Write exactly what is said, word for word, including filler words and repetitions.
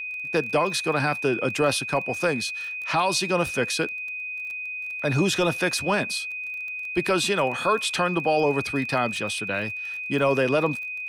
that Doug's going to have to address a couple things. How's he going to fix it? And who's going to fix Wentz? Because, you know, Hurts turned the ball over three times yesterday. You know, they let him